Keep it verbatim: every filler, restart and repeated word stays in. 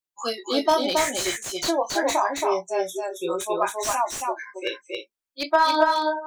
会一般一般没时间，是我很少很少在在比如说晚上下午咖啡，一般